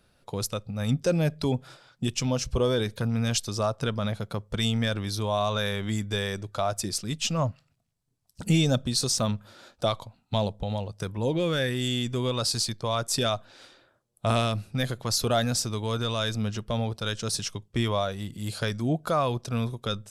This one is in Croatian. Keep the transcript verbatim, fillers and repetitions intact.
ostati na internetu gdje ću moći provjeriti kad mi nešto zatreba, nekakav primjer, vizuale, videe, edukacije i slično. I napisao sam tako, malo pomalo te blogove i dogodila se situacija, uh, nekakva suradnja se dogodila između, pa mogu te reći, Osječkog piva i, i Hajduka u trenutku kad